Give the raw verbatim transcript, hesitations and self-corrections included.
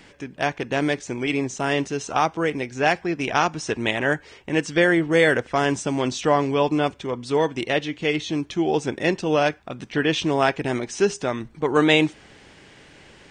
Academics and leading scientists operate in exactly the opposite manner, and it's very rare to find someone strong-willed enough to absorb the education, tools, and intellect of the traditional academic system, but remain